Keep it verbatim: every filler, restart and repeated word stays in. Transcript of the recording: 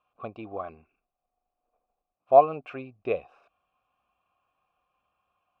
twenty-one. Voluntary death.